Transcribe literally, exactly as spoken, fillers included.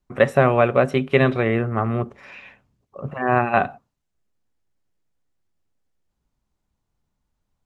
empresa o algo así quieren revivir un mamut. O sea,